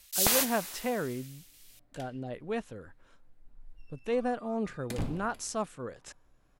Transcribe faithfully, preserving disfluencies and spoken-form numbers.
I would have tarried that night with her, but they that owned her would not suffer it.